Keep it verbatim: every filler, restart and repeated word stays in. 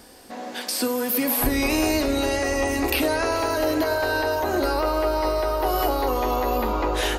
So if you're feeling kinda low,